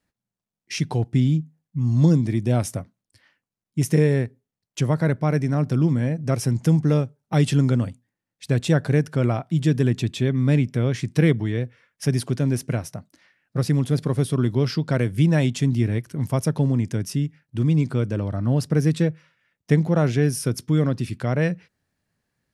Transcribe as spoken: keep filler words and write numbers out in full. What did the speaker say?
Și copiii mândri de asta. Este ceva care pare din altă lume, dar se întâmplă aici lângă noi. Și de aceea cred că la I G D L C C merită și trebuie să discutăm despre asta. Vreau să-i mulțumesc profesorului Goșu, care vine aici în direct, în fața comunității, duminică de la ora nouăsprezece. Te încurajez să-ți pui o notificare